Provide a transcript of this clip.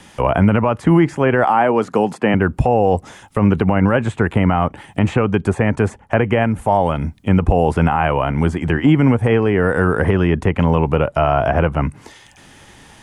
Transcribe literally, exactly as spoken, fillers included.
And then about two weeks later, Iowa's gold standard poll from the Des Moines Register came out and showed that DeSantis had again fallen in the polls in Iowa and was either even with Haley or, or Haley had taken a little bit uh, ahead of him.